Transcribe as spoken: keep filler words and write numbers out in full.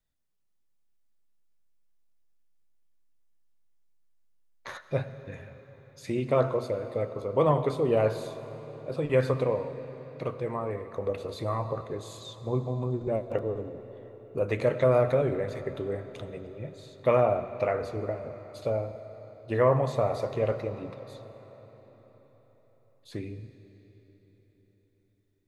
Sí, cada cosa, cada cosa. Bueno, aunque eso ya es, eso ya es otro, otro tema de conversación porque es muy, muy, muy largo el platicar cada, cada vivencia que tuve en mi niñez, cada travesura. Hasta llegábamos a saquear tienditas. Sí.